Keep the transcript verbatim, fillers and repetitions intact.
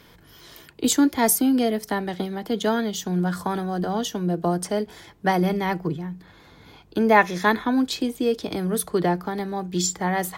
ایشون تصمیم گرفتن به قیمت جانشون و خانواده هاشون به باطل بله نگوین. این دقیقاً همون چیزیه که امروز کودکان ما بیشتر از